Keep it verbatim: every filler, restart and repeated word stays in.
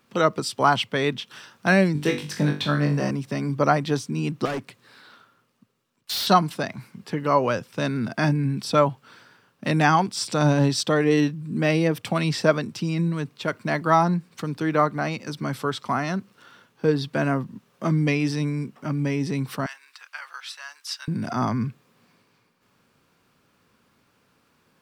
put up a splash page. I don't even think it's going to turn into anything, but I just need like something to go with. And, and so announced, uh, I started May of twenty seventeen with Chuck Negron from Three Dog Night as my first client, who's been an amazing, amazing friend ever since. And, um,